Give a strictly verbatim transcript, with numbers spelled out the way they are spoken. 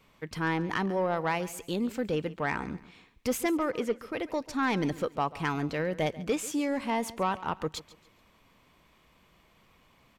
Time, I'm Laura Rice in for David Brown. December is a critical time in the football calendar that this year has brought opportunity.